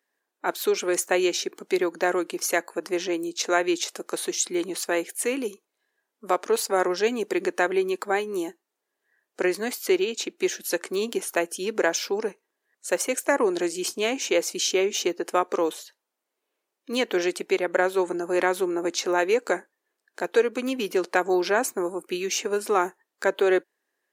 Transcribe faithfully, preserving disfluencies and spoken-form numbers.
Обсуживая стоящий поперек дороги всякого движения человечества к осуществлению своих целей, вопрос вооружения и приготовления к войне. Произносятся речи, пишутся книги, статьи, брошюры, со всех сторон разъясняющие и освещающие этот вопрос. Нет уже теперь образованного и разумного человека, который бы не видел того ужасного вопиющего зла, которое